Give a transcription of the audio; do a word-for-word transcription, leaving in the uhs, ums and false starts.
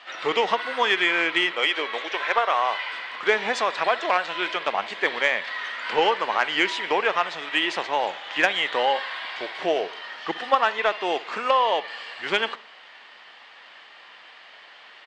더더욱 학부모들이 너희도 농구 좀 해봐라. 그래 해서 자발적으로 하는 선수들이 좀 더 많기 때문에 더 많이 열심히 노력하는 선수들이 있어서 기량이 더 좋고, 그뿐만 아니라 또 클럽 유소년